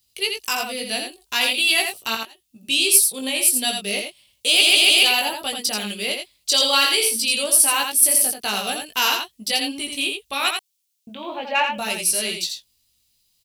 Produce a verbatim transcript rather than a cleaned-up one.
कृत आवेदन I D F R बीस उन्नीस नब्बे एक ग्यारह पंचानवे चौवालीस जीरो सात से सत्तावन आ जन्मतिथि पाँच दू हजार बाईस अछि।